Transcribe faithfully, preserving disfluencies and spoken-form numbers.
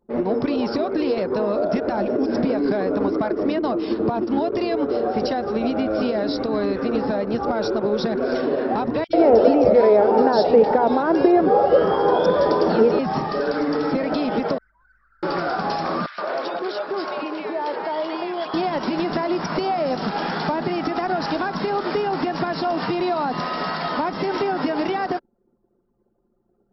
Ну, принесет ли эта деталь успеха этому спортсмену? Посмотрим. Сейчас вы видите, что Дениса Несмашинова уже обгоняет лидеры нашей команды. И здесь Сергей Петухов. Нет, Денис Алексеев по третьей дорожке. Максим Дылдин пошел вперед. Максим Дылдин рядом.